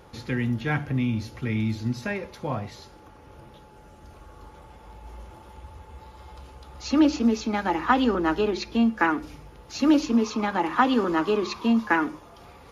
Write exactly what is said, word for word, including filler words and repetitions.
In Japanese, please, and say it twice. しめしめしながら針を投げる試験官。しめしめしながら針を投げる試験官。